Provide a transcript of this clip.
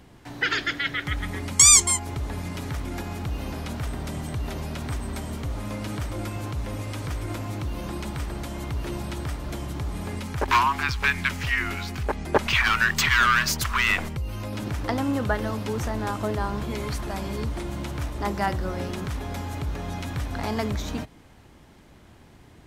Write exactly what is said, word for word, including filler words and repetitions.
Bomb has been defused. Counter-terrorists win. Alam nyo ba, naubusan na ako ng hairstyle na gagawin. Kaya nag-ship